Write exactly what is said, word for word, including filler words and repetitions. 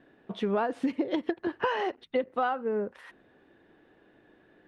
Tu vois? C'est je sais pas me